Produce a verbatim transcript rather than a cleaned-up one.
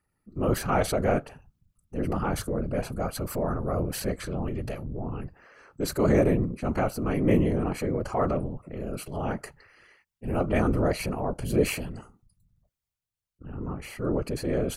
most highest I got, there's my high score. The best I've got so far in a row was six. I only did that one. Let's go ahead and jump out to the main menu, and I'll show you what the hard level is like in an up-down direction or position. Now, I'm not sure what this is.